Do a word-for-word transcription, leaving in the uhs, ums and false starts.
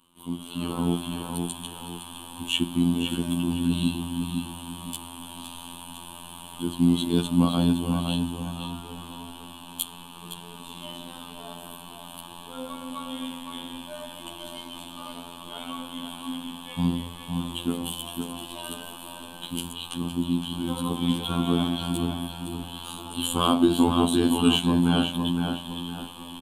Das muss erstmal rein sein. Und, und ja, ja, ich glaube, die ist auch nicht teilweise. Die Farbe ist auch noch sehr frisch, man merkt, man merkt.